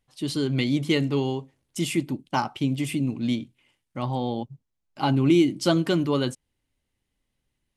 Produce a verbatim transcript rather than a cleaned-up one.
就是每一天都继续赌打拼，继续努力，然后啊努力挣更多的